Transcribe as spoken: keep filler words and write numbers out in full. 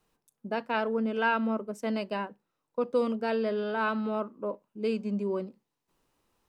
Dakar woni laamorgo Sénégal, Cotonou galle laamorɗo leydi ndi woni.